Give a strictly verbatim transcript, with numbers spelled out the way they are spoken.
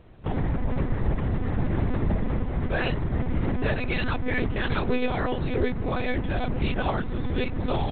But then again, up here in Canada, we are only required to have eight hours of sleep, so